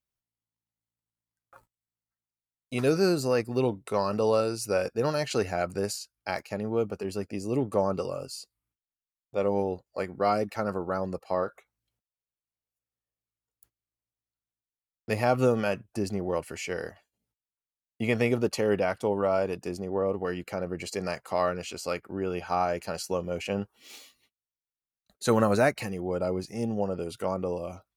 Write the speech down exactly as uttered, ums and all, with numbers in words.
You know those like little gondolas that they don't actually have this at Kennywood, but there's like these little gondolas that'll like ride kind of around the park. They have them at Disney World for sure. You can think of the pterodactyl ride at Disney World where you kind of are just in that car and it's just like really high, kind of slow motion. So when I was at Kennywood, I was in one of those gondola